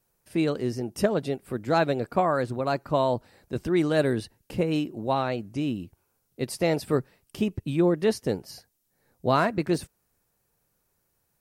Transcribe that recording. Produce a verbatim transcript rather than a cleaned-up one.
feel is intelligent for driving a car is what I call the three letters K Y D. It stands for keep your distance. Why? Because